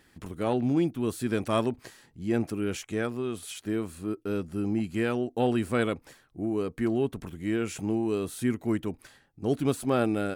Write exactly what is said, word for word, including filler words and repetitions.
Portugal muito acidentado e entre as quedas esteve a de Miguel Oliveira, o piloto português no circuito. Na última semana,